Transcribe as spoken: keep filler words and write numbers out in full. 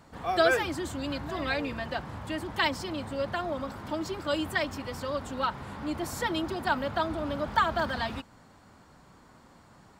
得胜也是属于你众儿女们的。主耶稣，感谢你，主啊！当我们同心合一在一起的时候，主啊，你的圣灵就在我们的当中，能够大大的来运。